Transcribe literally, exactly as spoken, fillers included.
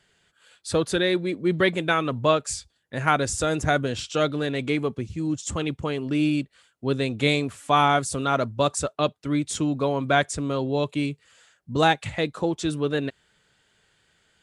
So today we we breaking down the Bucks and how the Suns have been struggling. They gave up a huge twenty point lead within game five. So now the Bucks are up three two going back to Milwaukee. Black head coaches within the